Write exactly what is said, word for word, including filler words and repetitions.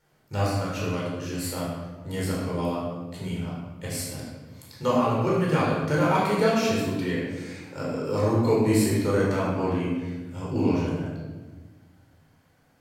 naznačovať, že sa nezachovala kniha Ester. No ale poďme ďalej. Teda aké ďalšie sú tie e, rukopisy, ktoré tam boli e, uložené?